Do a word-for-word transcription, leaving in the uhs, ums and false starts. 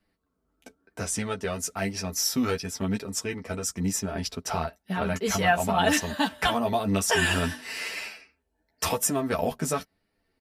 dass jemand, der uns eigentlich sonst zuhört, jetzt mal mit uns reden kann, das genießen wir eigentlich total. Ja, weil dann ich kann, man auch mal andersrum, kann man auch mal andersrum hören. Trotzdem haben wir auch gesagt,